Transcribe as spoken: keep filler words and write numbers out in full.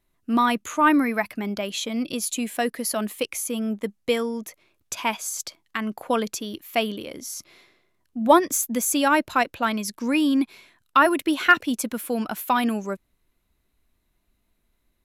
My primary recommendation is to focus on fixing the build, test, and quality failures. Once the C I pipeline is green, I would be happy to perform a final review.